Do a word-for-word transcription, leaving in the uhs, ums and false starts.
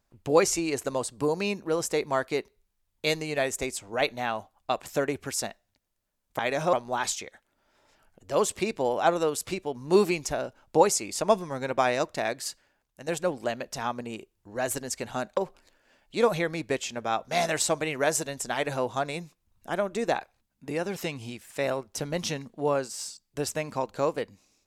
Boise is the most booming real estate market in the United States right now, up thirty percent. Idaho from last year. Those people, out of those people moving to Boise, some of them are going to buy elk tags, and there's no limit to how many residents can hunt. Oh, you don't hear me bitching about, man, there's so many residents in Idaho hunting. I don't do that. The other thing he failed to mention was this thing called COVID.